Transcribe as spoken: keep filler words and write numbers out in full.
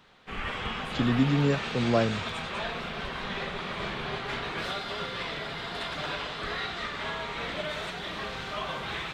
Телевидение онлайн.